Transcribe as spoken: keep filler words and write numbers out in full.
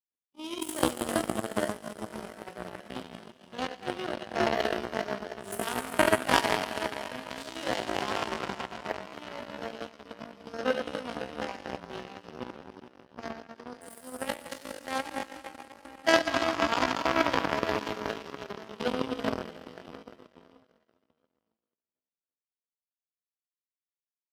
ಈ ಸಂದರ್ಭದಲ್ಲಿ ಪ್ರತಿಯೊಬ್ಬರ ಸಾಂಪ್ರದಾಯಿಕ